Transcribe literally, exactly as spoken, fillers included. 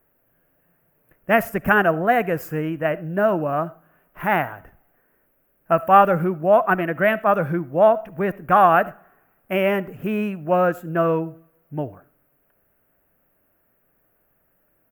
That's the kind of legacy that Noah had. A father who walked, I mean, a grandfather who walked with God, and he was no more.